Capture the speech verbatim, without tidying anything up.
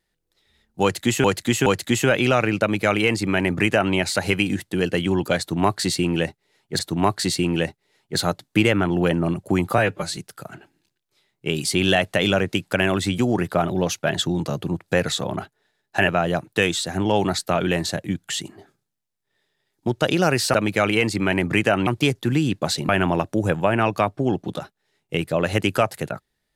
Voit kysyä, voit kysyä, voit kysyä Ilarilta, mikä oli ensimmäinen Britanniassa Heavy-yhtyeeltä julkaistu maksisingle ja maksisingle ja saat pidemmän luennon kuin kaipasitkaan. Ei sillä, että Ilari Tikkanen olisi juurikaan ulospäin suuntautunut persoona. Hänevää ja töissä hän lounastaa yleensä yksin. Mutta Ilarissa, mikä oli ensimmäinen Britannian, on tietty liipasin. Painamalla puhe vain alkaa pulputa, eikä ole heti katketa.